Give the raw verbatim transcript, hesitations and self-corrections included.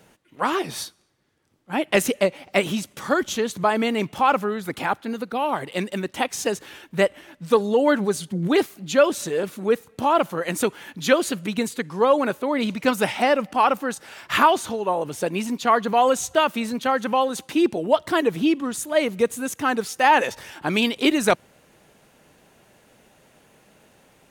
rise. Right? As, he, as he's purchased by a man named Potiphar, who's the captain of the guard. And, and the text says that the Lord was with Joseph, with Potiphar. And so Joseph begins to grow in authority. He becomes the head of Potiphar's household all of a sudden. He's in charge of all his stuff. He's in charge of all his people. What kind of Hebrew slave gets this kind of status? I mean, it is a